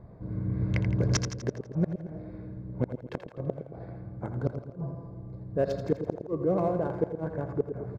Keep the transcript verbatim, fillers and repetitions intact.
But when you talk about, I've got that's just for God, I feel like I've got a